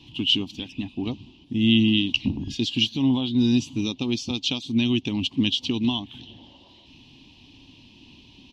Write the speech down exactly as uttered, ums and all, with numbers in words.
включи в тях някога. И са изключително важни за един състезател и са част от неговите мечти от малък.